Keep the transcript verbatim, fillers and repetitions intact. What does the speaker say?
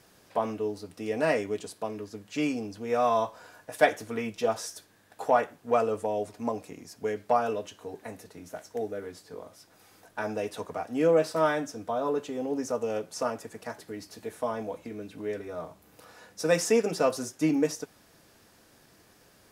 bundles of D N A, we're just bundles of genes, we are effectively just quite well-evolved monkeys. We're biological entities, that's all there is to us. And they talk about neuroscience and biology and all these other scientific categories to define what humans really are. So they see themselves as demystifying